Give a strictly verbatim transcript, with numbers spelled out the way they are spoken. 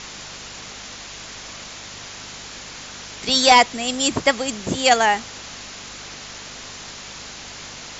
Приятно иметь с тобой дело.